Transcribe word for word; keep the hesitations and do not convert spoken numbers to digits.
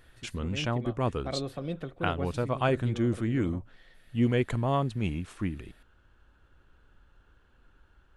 shall be brothers, and whatever I can do for you, you may command me freely.